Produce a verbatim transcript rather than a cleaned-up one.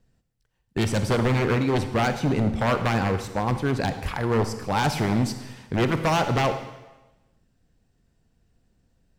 This episode of Ring It Radio is brought to you in part by our sponsors at Kairos Classrooms. Have you ever thought about